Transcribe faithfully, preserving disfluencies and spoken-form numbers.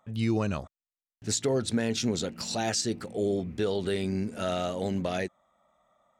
U N O. The Storrs Mansion was a classic old building uh, owned by